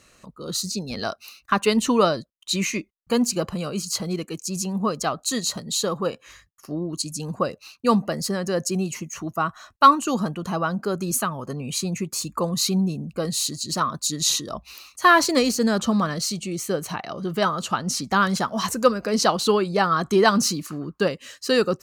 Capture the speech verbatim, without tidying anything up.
隔十几年了，他捐出了积蓄，跟几个朋友一起成立了一个基金会，叫志诚社会服务基金会，用本身的这个经历去出发，帮助很多台湾各地丧偶的女性去提供心灵跟实质上的支持哦。蔡嘉欣的一生呢，充满了戏剧色彩哦，是非常的传奇。当然你想，哇，这根本跟小说一样啊，跌宕起伏。对，所以有个